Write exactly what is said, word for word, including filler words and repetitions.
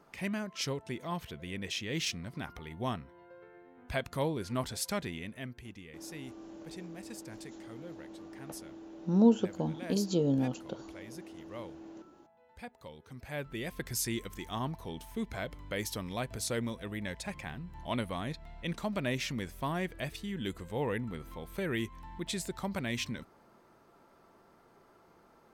came out shortly after the initiation of Napoli one. Pepcol is not a study in эм пи ди эй си, but in metastatic colorectal cancer. Музыка из девяностых. Pepcol plays a key role. Pepcol compared the efficacy of the arm called FUPEP, based on liposomal irinotecan, Onivide, in combination with five F U leucovorin with FOLFIRI, which is the combination of